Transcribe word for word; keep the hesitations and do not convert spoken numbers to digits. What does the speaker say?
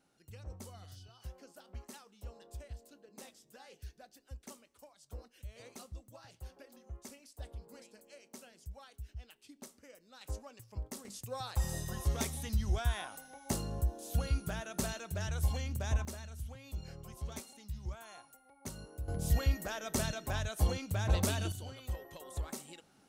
The ghetto bird, cause I be outie on the test to the next day. Dodging incoming cards going every other way. Daily routine, stacking grits to everything's right. And I keep a pair of Nikes running from three strikes. Three strikes and you out. Swing, batter, batter, batter, swing, batter, batter, swing. Three strikes and you out. Swing, batter, batter, batter, swing, batter, batter, swing.